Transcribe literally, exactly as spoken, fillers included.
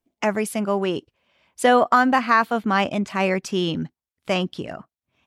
every single week. So on behalf of my entire team, thank you.